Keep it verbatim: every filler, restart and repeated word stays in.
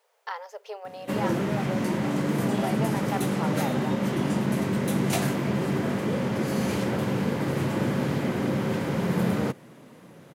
อ่านหนังสือพิมพ์วันนี้หรือยังไว้เรื่องนั้นกลายเป็นข่าวใหญ่แล้ว